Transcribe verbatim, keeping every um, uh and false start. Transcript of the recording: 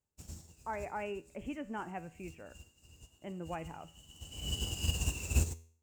I, I, he does not have a future in the White House.